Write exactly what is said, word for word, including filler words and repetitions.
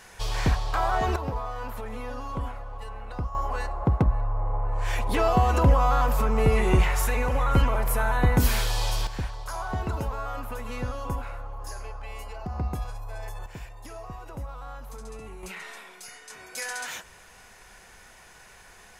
I'm the one for you, you know it. You're the one for me. Sing it one more time. I'm the one for you. Let me be yours, baby. You're the one for me. Yeah.